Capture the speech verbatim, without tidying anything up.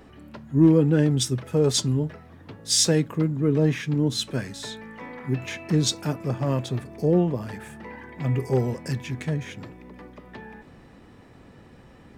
Rua names the personal, sacred relational space which is at the heart of all life and all education.